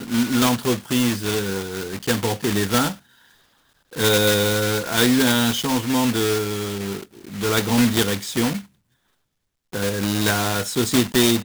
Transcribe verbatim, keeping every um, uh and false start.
l'entreprise euh, qui importait les vins euh, a eu un changement de, de la grande direction. Euh, la société